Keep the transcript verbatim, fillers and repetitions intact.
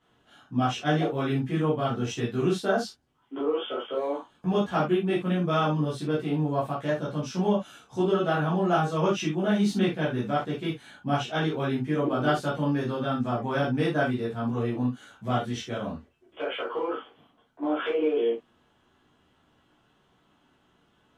مشعل المپی رو برداشته، درست است؟ درست است. ما تبریک میکنیم به مناسبت این موفقیتتان. شما خود را در همون لحظه ها چگونه حس میکردید وقتی که مشعل المپی رو به دستتان میدادند و باید میدویدید همراه اون ورزشگران؟ تشکر. من خیلی